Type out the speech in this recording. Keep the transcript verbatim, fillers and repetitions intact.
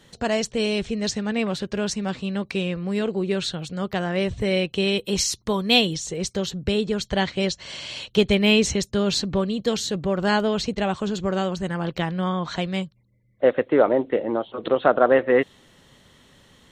para este fin de semana y vosotros imagino que muy orgullosos, ¿no? Cada vez eh, que exponéis estos bellos trajes que tenéis, estos bonitos bordados y trabajosos bordados de Navalcán, ¿no, Jaime? Efectivamente, nosotros a través de